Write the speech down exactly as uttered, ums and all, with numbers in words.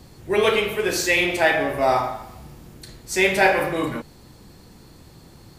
We're looking for the same type of, uh, same type of movement.